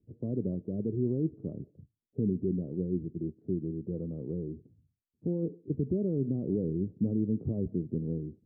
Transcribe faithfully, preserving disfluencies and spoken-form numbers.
to fight about God that he raised Christ, whom he did not raise, if it is true that the dead are not raised. For if the dead are not raised, not even Christ has been raised.